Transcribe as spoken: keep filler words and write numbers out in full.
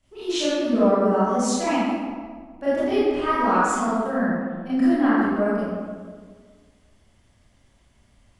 He shook the door with all his strength, but the big padlocks held firm and could not be broken.